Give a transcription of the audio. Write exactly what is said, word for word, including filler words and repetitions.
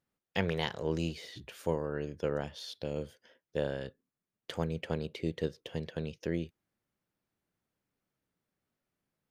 I mean, at least for the rest of the twenty twenty-two to the twenty twenty-three.